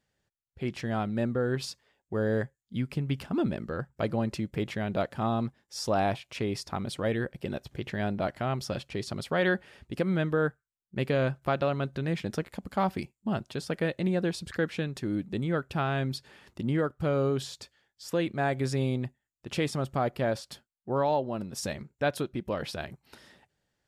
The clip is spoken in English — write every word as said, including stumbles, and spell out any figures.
Patreon members, where you can become a member by going to patreon.com slash Chase Thomas Writer. Again, that's patreon.com slash Chase Thomas Writer. Become a member, make a five dollars a month donation. It's like a cup of coffee a month, just like a, any other subscription to the New York Times, the New York Post, Slate Magazine, the Chase Thomas Podcast. We're all one and the same. That's what people are saying.